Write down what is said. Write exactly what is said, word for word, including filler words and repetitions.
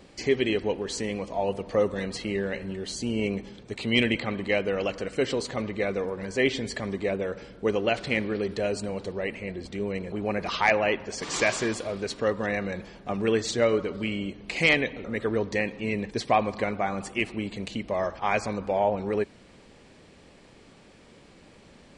activity of what we're seeing with all of the programs here, and you're seeing the community come together, elected officials come together, organizations come together, where the left hand really does know what the right hand is doing. And we wanted to highlight the successes of this program and um, really show that we can make a real dent in this problem with gun violence if we can keep our eyes on the ball and really